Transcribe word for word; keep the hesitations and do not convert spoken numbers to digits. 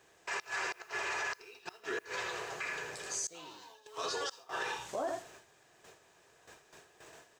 eight hundred. C. Puzzle, sorry. What?